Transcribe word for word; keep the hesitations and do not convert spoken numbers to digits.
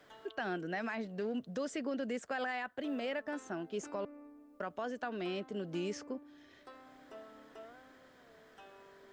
cantando, né? Mas do, do segundo disco ela é a primeira canção que escolhe propositalmente no disco.